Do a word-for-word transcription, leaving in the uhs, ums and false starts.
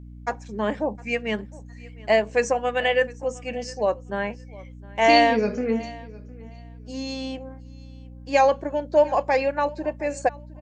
quatro, não é? Obviamente. Uh, foi só uma maneira de conseguir um slot, não é? Sim, exatamente. Um, e, e ela perguntou-me, opa, eu na altura pensei,